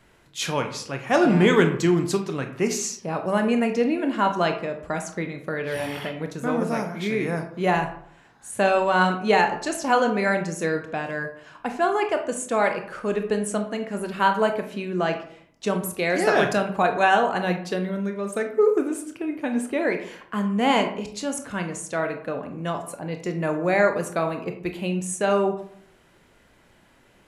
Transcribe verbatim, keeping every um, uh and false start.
choice. Like Helen Mirren doing something like this. Yeah, well, I mean, they didn't even have like a press screening for it or anything, which is always like, actually, yeah. Yeah. So, um, yeah, just Helen Mirren deserved better. I felt like at the start it could have been something because it had like a few like jump scares yeah. that were done quite well, and I genuinely was like, ooh, this is getting kind of scary. And then it just kind of started going nuts, and it didn't know where it was going. It became so